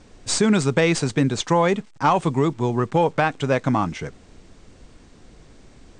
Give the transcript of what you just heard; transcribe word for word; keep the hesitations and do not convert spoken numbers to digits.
As soon as the base has been destroyed, Alpha Group will report back to their command ship.